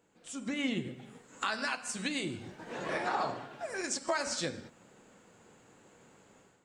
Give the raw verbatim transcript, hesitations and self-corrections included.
To be or not to be? You know, it's a question.